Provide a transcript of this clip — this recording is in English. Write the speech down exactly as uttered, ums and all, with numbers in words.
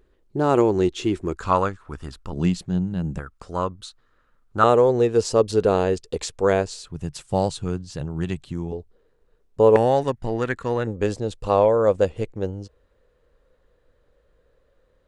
Not only Chief McCulloch with his policemen and their clubs, not only the subsidized Express with its falsehoods and ridicule, but all the political and business power of the Hickmans